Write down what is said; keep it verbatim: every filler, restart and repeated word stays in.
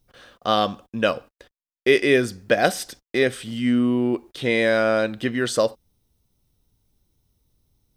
Um, no. It is best if you can give yourself